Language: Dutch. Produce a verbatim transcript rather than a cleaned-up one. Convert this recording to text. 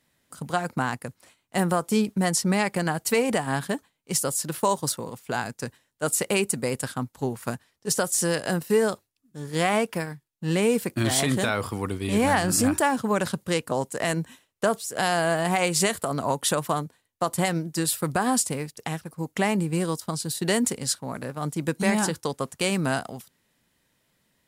gebruik maken. En wat die mensen merken na twee dagen is dat ze de vogels horen fluiten. Dat ze eten beter gaan proeven. Dus dat ze een veel rijker leven krijgen. Hun zintuigen worden weer... Ja, hun zintuigen ja. worden geprikkeld. En dat, uh, hij zegt dan ook zo van... Wat hem dus verbaasd heeft, eigenlijk hoe klein die wereld van zijn studenten is geworden. Want die beperkt ja. zich tot dat gamen. Of...